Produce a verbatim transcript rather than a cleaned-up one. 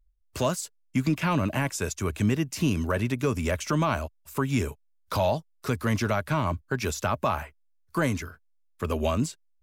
Plus, you can count on access to a committed team ready to go the extra mile for you. Call, click Grainger dot com, or just stop by. Grainger, for the ones